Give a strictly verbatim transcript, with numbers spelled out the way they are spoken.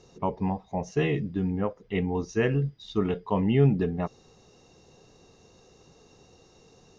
département français de Meurthe-et-Moselle, sur la commune de Meurthe.